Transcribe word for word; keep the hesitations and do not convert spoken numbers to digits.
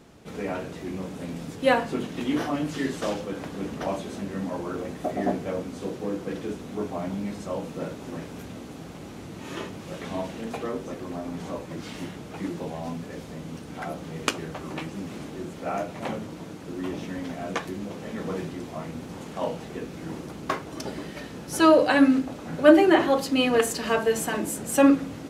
the attitudinal thing. Yeah. So did you find to yourself with, with imposter syndrome, or were like fear and doubt and so forth, like just reminding yourself that like the confidence growth, like reminding yourself you, you do belong type thing, have made it here for a reason? Is that kind of the reassuring attitudinal thing, or what did you find helped get through? So um, one thing that helped me was to have this sense, some